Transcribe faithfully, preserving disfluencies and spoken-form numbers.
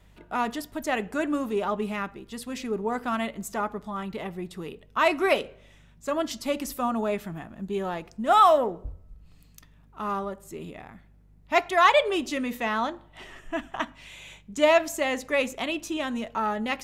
uh, just puts out a good movie, I'll be happy. Just wish he would work on it and stop replying to every tweet. I agree. Someone should take his phone away from him and be like, no. Uh, let's see here. Hector, I didn't meet Jimmy Fallon. Dev says, Grace, any tea on the uh, next